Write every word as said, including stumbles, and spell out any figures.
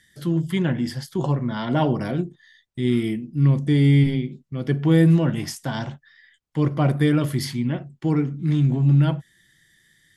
Tú finalizas tu jornada laboral, eh, no te, no te pueden molestar por parte de la oficina por ninguna